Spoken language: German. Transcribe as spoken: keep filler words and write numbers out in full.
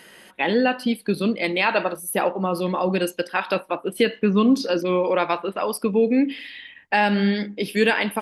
relativ gesund ernährt, aber das ist ja auch immer so im Auge des Betrachters, was ist jetzt gesund, also oder was ist ausgewogen. Ähm, ich würde einfach